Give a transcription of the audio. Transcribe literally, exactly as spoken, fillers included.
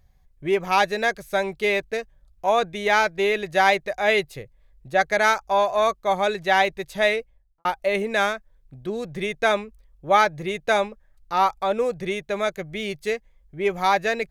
विभाजनक सङ्केत अ दिआ देल जाइत अछि जकरा अ अ कहल जाइत छै आ एहिना दू धृतम वा धृतम आ अनुधृतमक बीच विभाजन